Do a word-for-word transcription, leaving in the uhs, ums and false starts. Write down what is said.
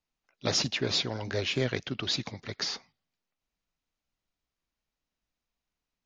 La situation langagière est tout aussi complexe.